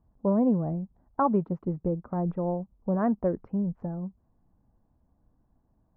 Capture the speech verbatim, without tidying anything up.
"Well, anyway, I'll be just as big," cried Joel, "when I'm thirteen, so."